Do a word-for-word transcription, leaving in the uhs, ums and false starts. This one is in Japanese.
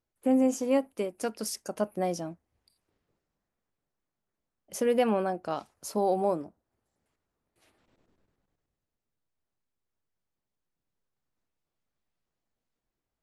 全然知り合ってちょっとしか経ってないじゃん。それでもなんか、そう思うの？